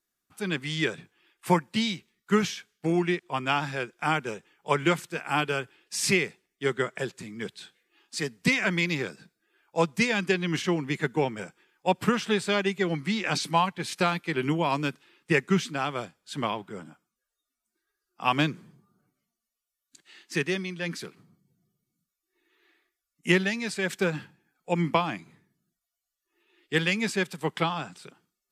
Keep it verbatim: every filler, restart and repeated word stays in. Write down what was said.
vier, fordi Guds bolig og nærhet er der, og løftet er der. Se, jeg gør alting nyt. Se, det er menighed. Og det er den dimension, vi kan gå med. Og pludselig så er det ikke, om vi er smarte, stærke eller noe annet. Det er Guds nærvær, som er afgørende. Amen. Se, det er min længsel. Jeg længes efter åbenbaring. Jeg længes efter forklarelse.